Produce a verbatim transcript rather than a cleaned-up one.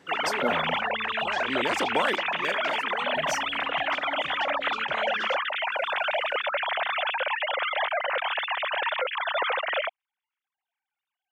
I mean, that's a break. That, that's